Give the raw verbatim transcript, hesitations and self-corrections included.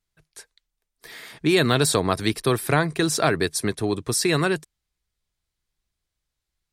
Vi enades om att Viktor Frankls arbetsmetod på senare